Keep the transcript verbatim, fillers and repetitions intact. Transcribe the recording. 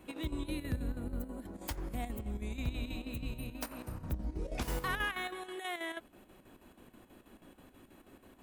leaving you and me. I will never